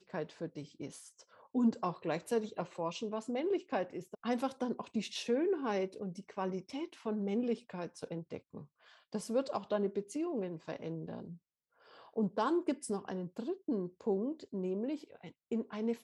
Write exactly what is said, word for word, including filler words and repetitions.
für dich ist und auch gleichzeitig erforschen, was Männlichkeit ist. Einfach dann auch die Schönheit und die Qualität von Männlichkeit zu entdecken. Das wird auch deine Beziehungen verändern. Und dann gibt es noch einen dritten Punkt, nämlich in eine